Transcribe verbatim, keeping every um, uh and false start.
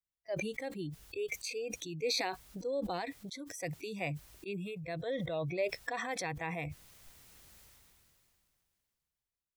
कभी कभी एक छेद की दिशा दो बार झुक सकती है। इन्हें डबल डॉगलेग कहा जाता है।